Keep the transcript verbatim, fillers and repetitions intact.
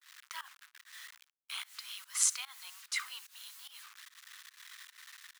up, and he was standing between me and you.